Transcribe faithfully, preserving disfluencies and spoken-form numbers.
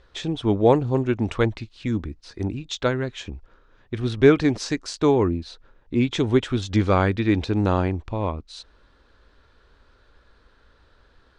Dimensions were one hundred twenty cubits in each direction. It was built in six stories, each of which was divided into nine parts.